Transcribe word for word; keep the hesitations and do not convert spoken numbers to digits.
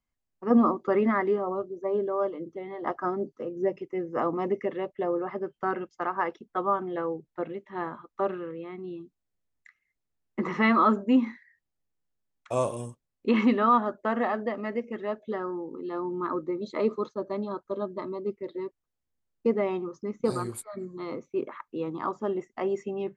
حاجات مقطرين عليها برضه زي اللي هو الانترنال اكاونت اكزيكتيف او ميديكال ريب، لو الواحد اضطر بصراحة اكيد طبعا لو اضطريتها هضطر يعني. انت فاهم قصدي؟ اه اه. يعني لو هضطر ابدا ميديكال ريب، لو لو ما قداميش اي فرصة تانية هضطر ابدا ميديكال ريب كده يعني. بس نفسي ابقى ايوه. مثلا سي- يعني اوصل لاي سينيور